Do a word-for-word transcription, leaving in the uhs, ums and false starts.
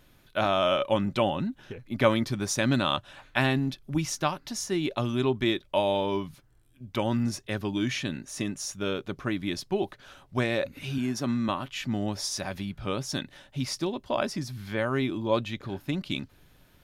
uh, on Don, yeah. going to the seminar, and we start to see a little bit of Don's evolution since the, the previous book, where he is a much more savvy person. He still applies his very logical thinking,